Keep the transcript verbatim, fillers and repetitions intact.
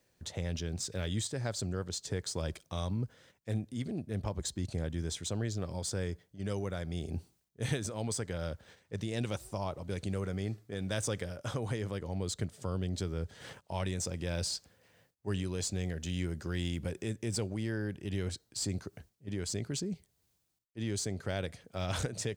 tangents. And I used to have some nervous tics like, um, and even in public speaking, I do this for some reason. I'll say, you know what I mean. It's almost like a, at the end of a thought, I'll be like, you know what I mean? And that's like a, a way of like almost confirming to the audience, I guess, were you listening or do you agree? But it, it's a weird idiosync- idiosyncrasy, idiosyncratic uh, tick